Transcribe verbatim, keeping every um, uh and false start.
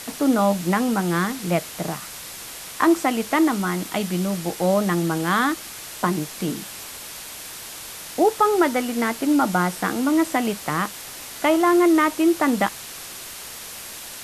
tunog ng mga letra. Ang salita naman ay binubuo ng mga panti. Upang madali natin mabasa ang mga salita, kailangan natin tandaan